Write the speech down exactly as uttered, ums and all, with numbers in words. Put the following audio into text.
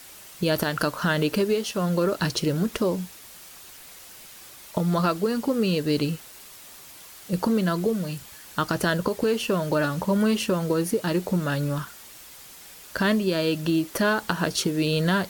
yatandika kuhandiika ebyeshongoro akiri muto. Omu mwaka gw'enkumi ibiri ekumi na gumwe akatandika okweshongora nk'omweshongozi arikumanywa kandi yayegiita aha kibiina